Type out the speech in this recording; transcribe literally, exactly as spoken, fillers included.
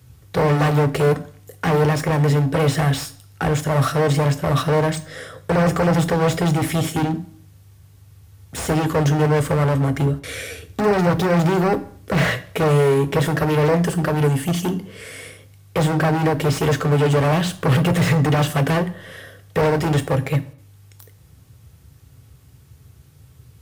todo el daño que hay en las grandes empresas a los trabajadores y a las trabajadoras. Una vez conoces todo esto es difícil seguir consumiendo de forma normativa. Y desde aquí os digo que, que es un camino lento, es un camino difícil, es un camino que si eres como yo llorarás porque te sentirás fatal, pero no tienes por qué.